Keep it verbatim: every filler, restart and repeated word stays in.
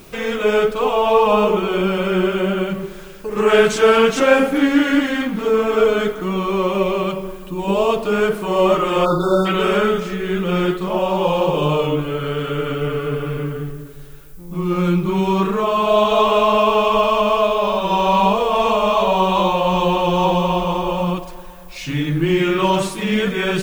Cel ce vindecă, toate fără de legile tale. Îndurat și milostiv este